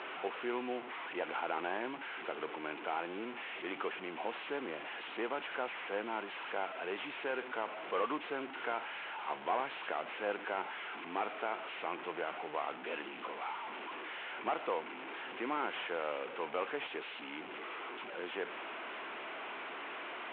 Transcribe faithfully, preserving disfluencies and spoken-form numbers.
O filmu jak hraném, tak dokumentárním, jelikož mým hostem je zpěvačka, scénáristka, režisérka, producentka a valašská dcerka Marta Santoviaková-Gerlíková. Marto, ty máš to velké štěstí, že